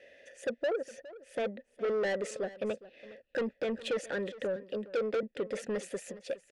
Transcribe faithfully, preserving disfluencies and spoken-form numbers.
Suppose, said Villa Disley in a contemptuous undertone, intended to dismiss the subject,